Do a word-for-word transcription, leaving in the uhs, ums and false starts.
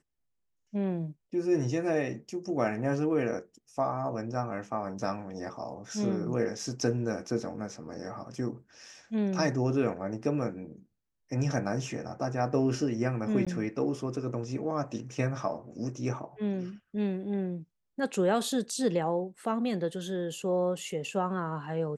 嗯，就是你现在就不管人家是为了发文章而发文章也好，是嗯为了是真的这种那什么也好，就太嗯多这种了，你根本你很难选啊。大家都是一样的会嗯吹，都说这个东西哇顶天好，无敌好。嗯嗯嗯，那主要是治疗方面的，就是说血栓啊，还有